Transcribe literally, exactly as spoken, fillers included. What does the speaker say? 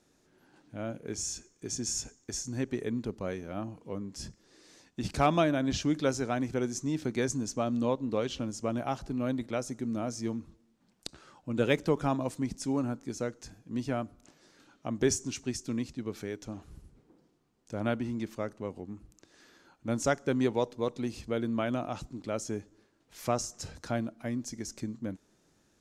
Ja, es, es, ist, es ist ein Happy End dabei. Ja. Und ich kam mal in eine Schulklasse rein, ich werde das nie vergessen, es war im Norden Deutschlands, es war eine achte, neunte Klasse Gymnasium. Und der Rektor kam auf mich zu und hat gesagt, Micha, am besten sprichst du nicht über Väter. Dann habe ich ihn gefragt, warum. Und dann sagt er mir wortwörtlich, weil in meiner achten Klasse fast kein einziges Kind mehr